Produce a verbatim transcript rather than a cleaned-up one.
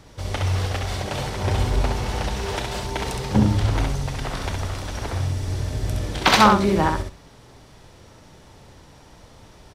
Can't do that.